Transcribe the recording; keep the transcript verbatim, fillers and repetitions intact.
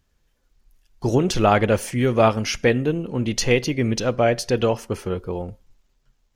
Grundlage dafür waren Spenden und die tätige Mitarbeit der Dorfbevölkerung.